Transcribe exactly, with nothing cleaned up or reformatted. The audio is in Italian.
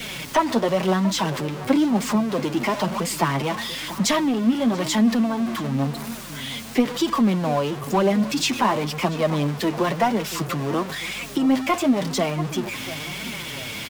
tanto da aver lanciato il primo fondo dedicato a quest'area già nel millenovecentonovantuno. Per chi come noi vuole anticipare il cambiamento e guardare al futuro, i mercati emergenti